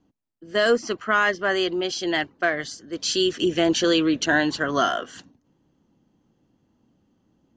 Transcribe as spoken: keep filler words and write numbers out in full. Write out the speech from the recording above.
Though surprised by the admission at first, the chief eventually returns her love.